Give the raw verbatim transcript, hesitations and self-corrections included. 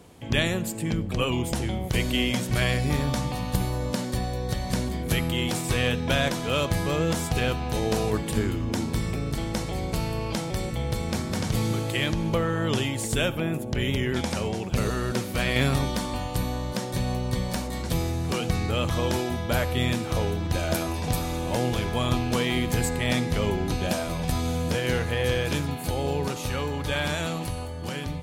Dance too close to Vicky's man. Vicky said back up a step or two. But Kimberly's seventh beer told her to vamp, putting the hoe back in hold down. Only one way this can go down. They're heading for a showdown.